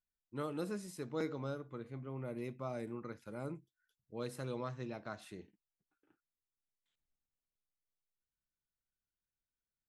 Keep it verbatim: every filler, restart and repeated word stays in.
No, no sé si se puede comer, por ejemplo, una arepa en un restaurante o es algo más de la calle.